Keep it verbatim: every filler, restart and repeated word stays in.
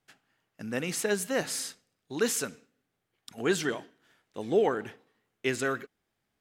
And then he says this, listen, O Israel, the Lord is our